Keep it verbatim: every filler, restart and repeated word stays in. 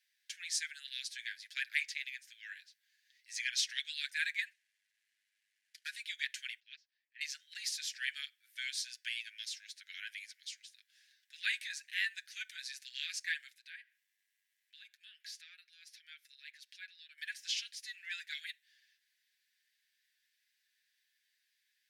twenty-seven in the last two games. He played eighteen against the Warriors. Is he going to struggle like that again? I think he'll get twenty plus, and he's at least a streamer versus being a must-roster guy. I don't think he's a must-roster. The Lakers and the Clippers is the last game of the day. Malik Monk started last time out for the Lakers, played a lot of minutes. The shots didn't really go in.